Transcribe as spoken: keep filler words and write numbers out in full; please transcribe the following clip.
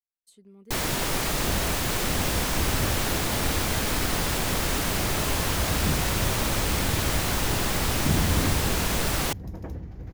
Je suis demandé...